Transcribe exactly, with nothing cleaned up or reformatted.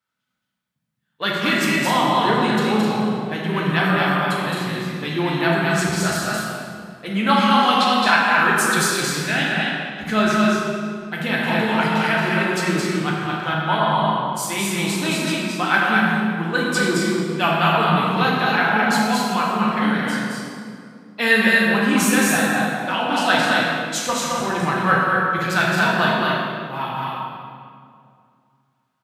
Like his mom literally told him that you will never have opportunities, that you will never be successful. And you know how much that hurts just to see that? Because, again, although I can't relate to my, my, my mom saying those things, but I can relate to the amount of neglect that I experienced from my parents. And then when he says that, that almost like, like struck a chord in my heart because I felt like, like, wow.